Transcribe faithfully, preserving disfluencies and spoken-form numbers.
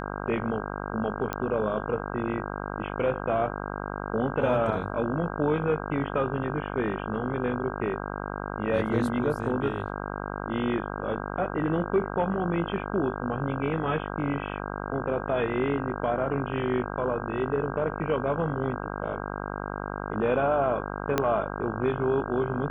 teve uma, uma postura lá para se expressar contra, contra alguma coisa que os Estados Unidos fez, não me lembro o que. E aí a liga toda... E ele não foi formalmente expulso, mas ninguém mais quis contratar ele, pararam de falar dele. Era um cara que jogava muito, cara. Ele era, sei lá, eu vejo hoje muito